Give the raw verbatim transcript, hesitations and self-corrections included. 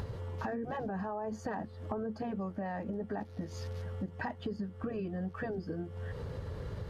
I remember how I sat on the table there in the blackness, with patches of green and crimson